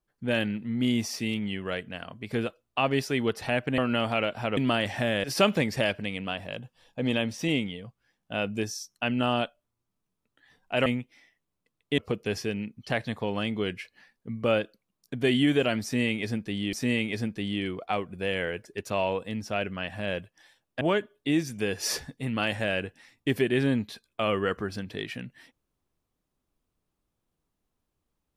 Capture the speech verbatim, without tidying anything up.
than me seeing you right now, because obviously what's happening, I don't know how to, how to, in my head, something's happening in my head. I mean, I'm seeing you, uh, this, I'm not, I don't it put this in technical language, but the you that I'm seeing isn't the you seeing isn't the you out there. It's, it's all inside of my head. And what is this in my head if it isn't a representation?